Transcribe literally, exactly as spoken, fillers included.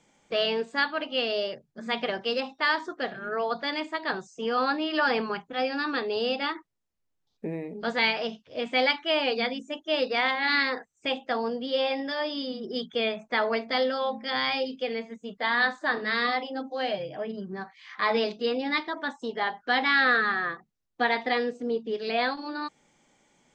tensa porque, o sea, creo que ella estaba súper rota en esa canción y lo demuestra de una manera. O Sí. sea, es, esa es la que ella dice que ella se está hundiendo y, y que está vuelta loca y que necesita sanar y no puede. Oye, no. Adele tiene una capacidad para, para transmitirle a uno